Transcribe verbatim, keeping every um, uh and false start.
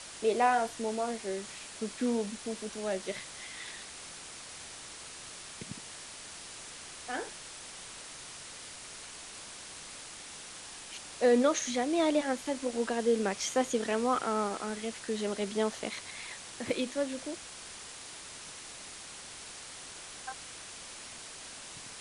Mais là, en ce moment, je ne peux plus beaucoup photo, on va dire. Hein? Euh, non, je suis jamais allée à un stade pour regarder le match. Ça, c'est vraiment un, un rêve que j'aimerais bien faire. Et toi, du coup?